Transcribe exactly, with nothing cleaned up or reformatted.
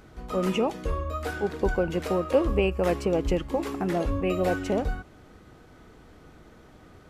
கொஞ்சம் உப்பு கொஞ்சம் போட்டு வேக வச்சு வச்சுருக்கோம். அந்த வேக வச்ச